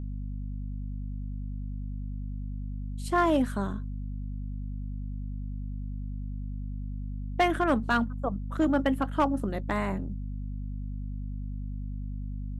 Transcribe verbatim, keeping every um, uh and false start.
ใช่ค่ะเป็นขนมปังผสมคือมันเป็นฟักทองผสมในแป้ง